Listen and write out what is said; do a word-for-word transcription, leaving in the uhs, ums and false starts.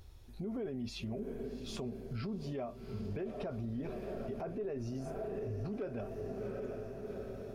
Nouvelle émission sont Joudia Belkabir et Abdelaziz Boudada.